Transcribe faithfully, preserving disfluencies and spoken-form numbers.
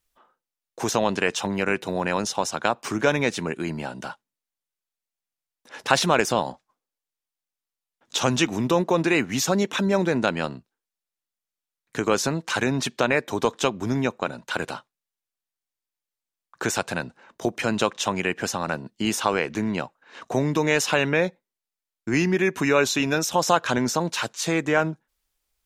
구성원들의 정열을 동원해온 서사가 불가능해짐을 의미한다. 다시 말해서 전직 운동권들의 위선이 판명된다면 그것은 다른 집단의 도덕적 무능력과는 다르다. 그 사태는 보편적 정의를 표상하는 이 사회의 능력, 공동의 삶에 의미를 부여할 수 있는 서사 가능성 자체에 대한